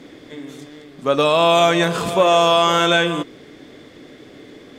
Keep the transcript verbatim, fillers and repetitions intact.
ولا يخفى عليه